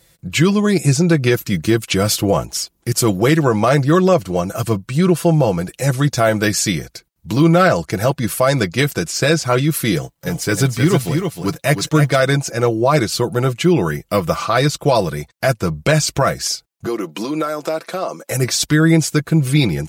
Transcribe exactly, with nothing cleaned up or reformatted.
Jewelry isn't a gift you give just once. It's a way to remind your loved one of a beautiful moment every time they see it. Blue Nile can help you find the gift that says how you feel and says it beautifully, beautifully with expert with ex- guidance and a wide assortment of jewelry of the highest quality at the best price. Go to Blue Nile dot com and experience the convenience